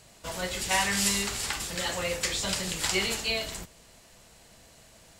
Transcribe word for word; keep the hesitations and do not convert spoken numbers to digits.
Don't let your pattern move, and that way if there's something you didn't get,